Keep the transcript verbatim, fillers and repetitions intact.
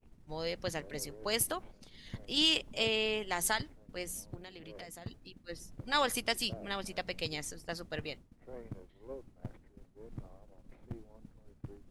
acomode pues al presupuesto. Y eh, la sal, pues una librita de sal y pues una bolsita así, una bolsita pequeña, eso está súper bien.